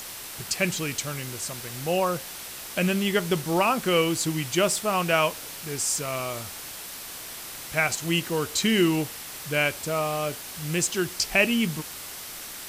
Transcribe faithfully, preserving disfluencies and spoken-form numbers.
potentially turn into something more. And then you have the Broncos, who we just found out this uh, past week or two that uh, Mister Teddy